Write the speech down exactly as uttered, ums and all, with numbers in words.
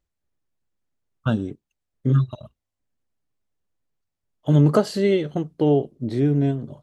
はい。今、あの、昔、本当じゅうねん、